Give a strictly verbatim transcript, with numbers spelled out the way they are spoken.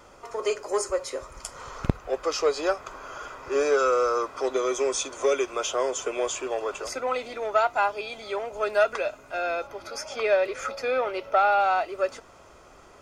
Pour des grosses voitures. On peut choisir. Et euh, pour des raisons aussi de vol et de machin, on se fait moins suivre en voiture. Selon les villes où on va, Paris, Lyon, Grenoble, euh, pour tout ce qui est euh, les footeux, on n'est pas les voitures.